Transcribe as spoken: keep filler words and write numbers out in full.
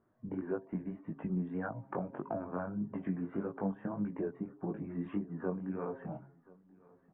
Des activistes tunisiens tentent en vain d'utiliser l'attention médiatique pour exiger des améliorations.